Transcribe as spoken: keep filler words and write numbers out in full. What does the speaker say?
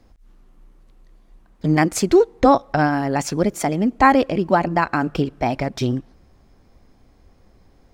Innanzitutto eh, la sicurezza alimentare riguarda anche il packaging.